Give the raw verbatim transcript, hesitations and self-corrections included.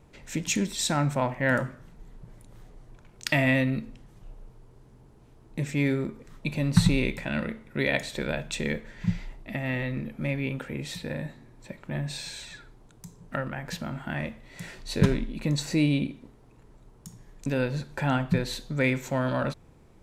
If you choose the sound file here, and if you you can see it kind of re reacts to that too, and maybe increase the thickness or maximum height, so you can see the kind of like this waveform or